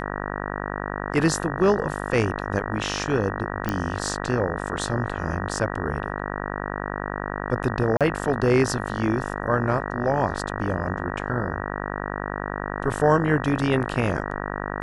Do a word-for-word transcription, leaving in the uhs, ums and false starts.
It is the will of fate that we should be still for some time separated. But the delightful days of youth are not lost beyond return. Perform your duty in camp,